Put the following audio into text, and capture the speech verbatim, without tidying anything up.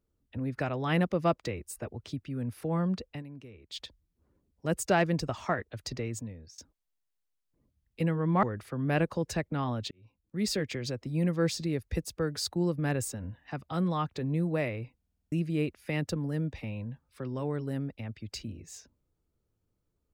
And we've got a lineup of updates that will keep you informed and engaged. Let's dive into the heart of today's news. In a remarkable word for medical technology, researchers at the University of Pittsburgh School of Medicine have unlocked a new way to alleviate phantom limb pain for lower limb amputees.